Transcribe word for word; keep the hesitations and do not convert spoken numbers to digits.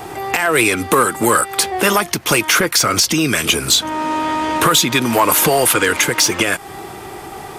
Ari and Bert worked. They liked to play tricks on steam engines. Percy didn't want to fall for their tricks again.